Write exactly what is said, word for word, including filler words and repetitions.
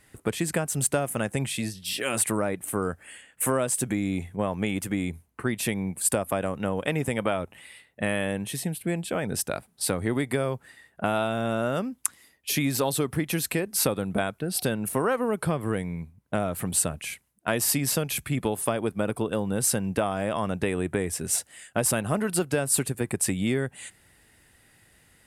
but she's got some stuff, and I think she's just right for for us to be, well, me to be preaching stuff I don't know anything about, and she seems to be enjoying this stuff. So here we go. Um, she's also a preacher's kid, Southern Baptist, and forever recovering uh, from such. I see such people fight with medical illness and die on a daily basis. I sign hundreds of death certificates a year.